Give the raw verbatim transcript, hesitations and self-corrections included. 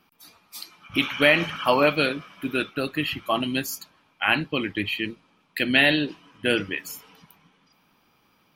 It went, however, to the Turkish economist and politician Kemal Dervish.